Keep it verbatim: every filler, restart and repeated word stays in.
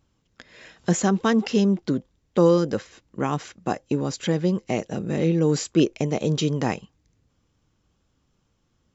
A sampan came to tow the raft but IT was travelling at A very low speed and the engine died